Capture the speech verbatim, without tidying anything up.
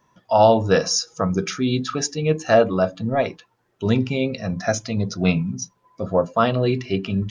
All this from the tree twisting its head left and right, blinking and testing its wings, before finally taking